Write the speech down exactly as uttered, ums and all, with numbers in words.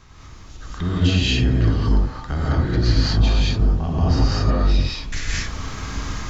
Включи ютуб, как это срочно обосрались.